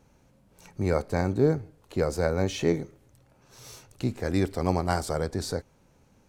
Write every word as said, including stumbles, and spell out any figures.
Mi a teendő? Ki az ellenség? Ki kell írtanom a názáreti szektárt.